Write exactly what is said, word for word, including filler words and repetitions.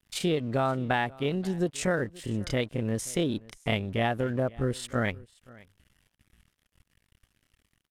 She had gone back into the church and taken a seat and gathered up her strength.